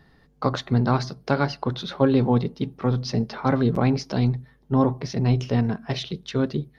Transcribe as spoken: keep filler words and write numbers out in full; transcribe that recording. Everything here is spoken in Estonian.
kakskümmend aastat tagasi kutsus Hollywoodi tipp-produtsent Harvey Weinstein noorukese näitlejanna Ashley Juddi